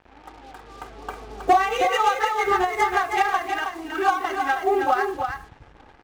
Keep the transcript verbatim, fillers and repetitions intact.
Kwa hivyo wakati tunasema vyama vinafunguliwa ama vinafungwa,